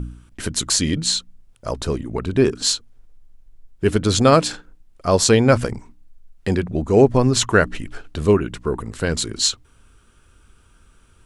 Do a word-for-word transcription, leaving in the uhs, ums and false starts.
If it succeeds, I'll tell you what it is. If it does not, I'll say nothing, and it will go upon the scrap heap devoted to broken fancies.